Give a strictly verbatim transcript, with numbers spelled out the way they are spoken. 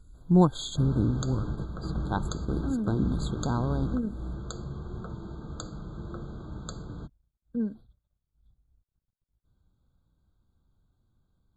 More shooting work, sarcastically explained mm. Mister Galloway. Mm. Mm.